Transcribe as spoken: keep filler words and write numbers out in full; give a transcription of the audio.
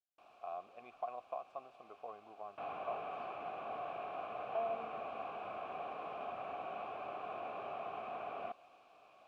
Um, any final thoughts on this one before we move on to the comments? Um,